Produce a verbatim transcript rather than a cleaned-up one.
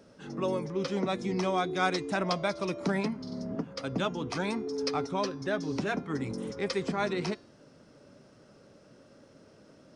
Blowing blue dream like you know I got it. Tatted my back full of cream. A double dream. I call it double jeopardy. If they try to hit